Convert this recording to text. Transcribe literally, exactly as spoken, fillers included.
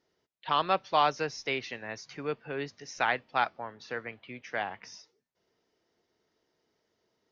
Tama Plaza Station has two opposed side platforms serving two tracks.